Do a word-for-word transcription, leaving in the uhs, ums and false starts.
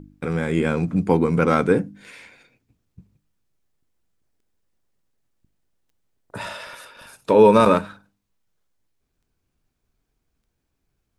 ahí a un, un poco, en verdad, ¿eh? Todo o nada.